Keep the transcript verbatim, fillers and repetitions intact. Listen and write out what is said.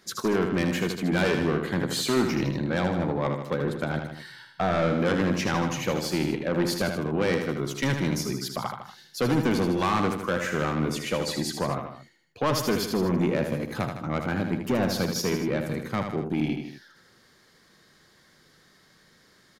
It's clear with Manchester United, who are kind of surging, and they all have a lot of players back. Uh, they're going to challenge Chelsea every step of the way for this Champions League spot. So I think there's a lot of pressure on this Chelsea squad. Plus, they're still in the F A Cup. Now, if I had to guess, I'd say the F A Cup will be